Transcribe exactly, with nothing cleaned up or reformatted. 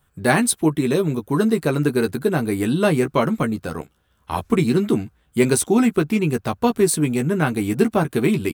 Dance போட்டில உங்க குழந்தை கலந்துக்கறதுக்கு நாங்க எல்லா ஏற்பாடும் பண்ணித் தர்றோம், அப்படி இருந்தும் எங்க ஸ்கூலைப் பத்தி நீங்க தப்பா பேசுவீங்கன்னு நாங்க எதிர்பார்க்கவே இல்லை.